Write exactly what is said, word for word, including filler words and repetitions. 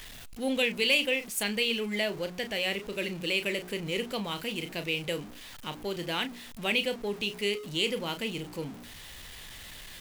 உங்கள் விலைகள் சந்தையில் உள்ள ஒத்த தயாரிப்புகளின் விலைகளுக்கு நெருக்கமாக இருக்க வேண்டும். அப்போதுதான் வணிக போட்டிக்கு ஏதுவாக இருக்கும்.